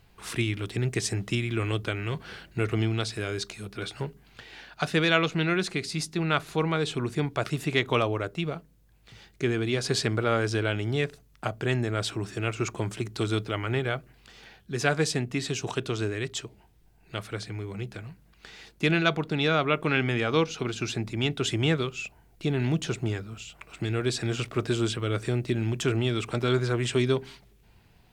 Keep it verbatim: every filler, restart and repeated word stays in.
sufrir, lo tienen que sentir y lo notan, ¿no? No es lo mismo unas edades que otras, ¿no? Hace ver a los menores que existe una forma de solución pacífica y colaborativa que debería ser sembrada desde la niñez, aprenden a solucionar sus conflictos de otra manera, les hace sentirse sujetos de derecho, una frase muy bonita, ¿no? Tienen la oportunidad de hablar con el mediador sobre sus sentimientos y miedos, tienen muchos miedos, los menores en esos procesos de separación tienen muchos miedos. ¿Cuántas veces habéis oído